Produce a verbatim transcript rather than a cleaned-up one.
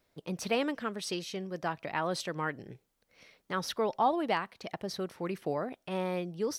And today I'm in conversation with Doctor Alistair Martin. Now scroll all the way back to episode forty-four and you'll